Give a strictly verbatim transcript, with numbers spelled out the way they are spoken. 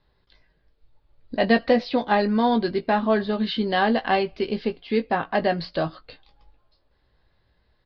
L'adaptation allemande des paroles originales a été effectuée par Adam Storck.